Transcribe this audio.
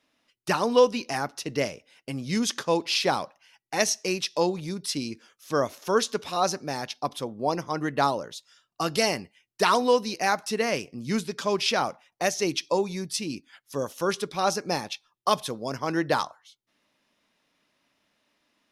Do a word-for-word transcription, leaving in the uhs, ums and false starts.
Download the app today and use code SHOUT, S H O U T, for a first deposit match up to one hundred dollars. Again, download the app today and use the code SHOUT, S H O U T, for a first deposit match up to one hundred dollars.